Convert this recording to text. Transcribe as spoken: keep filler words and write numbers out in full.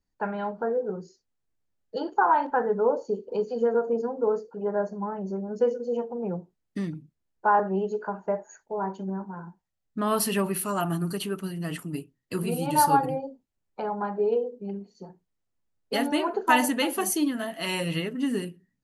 Também amo fazer doce. Em falar em fazer doce, esses dias eu fiz um doce pro Dia das Mães. Eu não sei se você já comeu. Hum. Pavê de café com chocolate, meu amado. Nossa, eu já ouvi falar, mas nunca tive a oportunidade de comer. Eu vi vídeo Menina, é uma, sobre. de- é uma delícia. E É bem, muito parece fácil de bem fazer. facinho, né? É, já ia dizer.